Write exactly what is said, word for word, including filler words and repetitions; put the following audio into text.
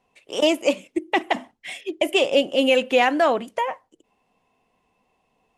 Es, es que en, en el que ando ahorita,